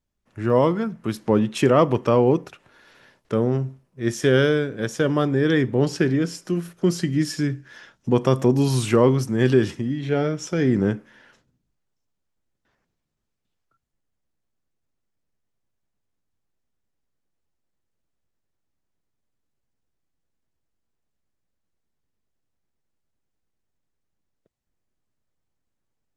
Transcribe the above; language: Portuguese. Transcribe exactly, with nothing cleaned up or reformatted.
Joga, depois pode tirar, botar outro. Então, esse é, essa é a maneira e bom seria se tu conseguisse botar todos os jogos nele ali e já sair, né?